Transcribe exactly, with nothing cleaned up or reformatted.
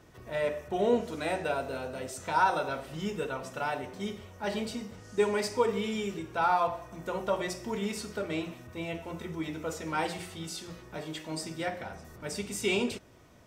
é, ponto, né, da, da, da escala, da vida da Austrália aqui, a gente deu uma escolhida e tal, então talvez por isso também tenha contribuído para ser mais difícil a gente conseguir a casa. Mas fique ciente